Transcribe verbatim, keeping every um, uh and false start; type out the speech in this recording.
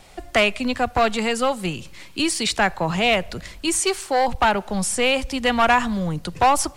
técnica pode resolver. Isso está correto? E se for para o conserto e demorar muito, posso